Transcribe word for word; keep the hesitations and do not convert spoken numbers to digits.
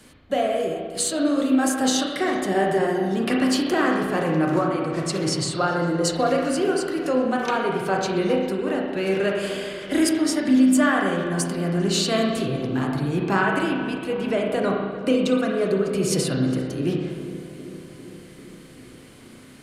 Beh, sono rimasta scioccata dall'incapacità di fare una buona educazione sessuale nelle scuole, così ho scritto un manuale di facile lettura per responsabilizzare i nostri adolescenti e le madri e i padri mentre diventano dei giovani adulti sessualmente attivi.